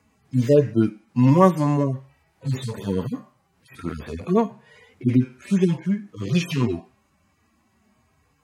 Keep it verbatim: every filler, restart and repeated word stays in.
il va de moins en moins concentré en vin, puisque je le savais avant, et de plus en plus riche en eau.